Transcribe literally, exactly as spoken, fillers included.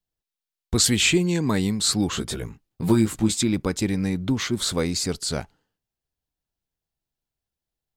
Посвящение моим слушателям. Вы впустили потерянные души в свои сердца.